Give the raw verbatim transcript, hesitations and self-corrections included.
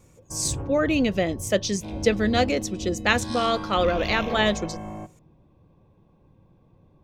sporting events such as Denver Nuggets, which is basketball, Colorado Avalanche, which is